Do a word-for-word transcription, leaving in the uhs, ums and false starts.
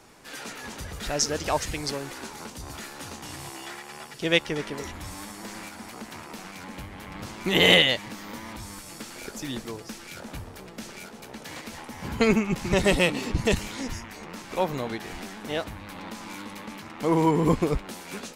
Scheiße, da hätte ich auch springen sollen. Geh weg, geh weg, geh weg. Nee. Verzieh dich bloß. Drauf noch wieder. Ja. Uh.